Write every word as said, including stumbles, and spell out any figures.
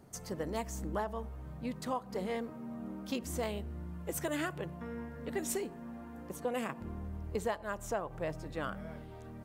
to the next level. You talk to him, keep saying, it's going to happen. You're going to see. It's going to happen. Is that not so, Pastor John?